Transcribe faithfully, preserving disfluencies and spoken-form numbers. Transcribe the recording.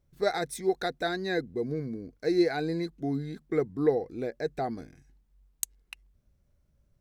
ƒe atiwo katã nye gbemumu eye alilikpo ɣi kple blɔ le etame.